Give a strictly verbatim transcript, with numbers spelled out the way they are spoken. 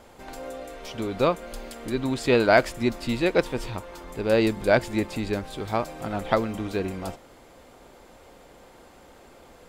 شدوا هدا الا دوزتي على العكس ديال الاتجاه كتفتحها. دابا هي بالعكس ديال الاتجاه مفتوحه، انا نحاول ندوزها ليما.